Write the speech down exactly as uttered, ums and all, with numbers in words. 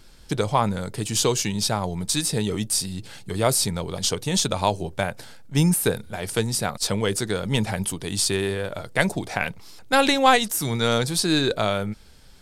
的话呢，可以去搜寻一下，我们之前有一集有邀请了我的守天使的好伙伴 Vincent 来分享成为这个面谈组的一些呃甘苦谈。那另外一组呢，就是呃